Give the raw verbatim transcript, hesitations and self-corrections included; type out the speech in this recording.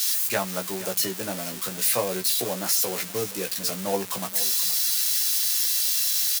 gamla goda tiderna när de kunde förutspå nästa års budget med så noll komma